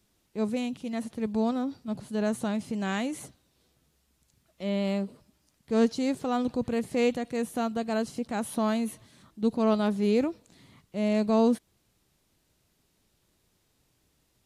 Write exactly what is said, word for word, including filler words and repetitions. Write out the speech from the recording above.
eu venho aqui nessa tribuna, nas considerações finais, é, que eu estive falando com o prefeito a questão das gratificações do coronavírus, é, igual